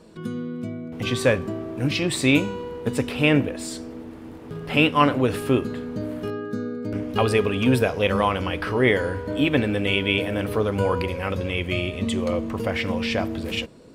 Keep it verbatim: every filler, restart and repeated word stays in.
And she said, "Don't you see? It's a canvas. Paint on it with food." I was able to use that later on in my career, even in the Navy, and then furthermore getting out of the Navy into a professional chef position.